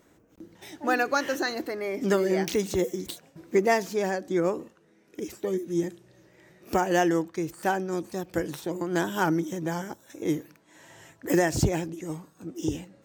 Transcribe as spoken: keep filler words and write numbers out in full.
Bueno, ¿cuántos años tenés? noventa y seis. Gracias a Dios estoy bien. Para lo que están otras personas a mi edad, eh, gracias a Dios, bien.